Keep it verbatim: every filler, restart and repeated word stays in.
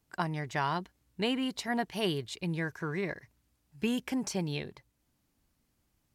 on your job, maybe turn a page in your career. Be continued.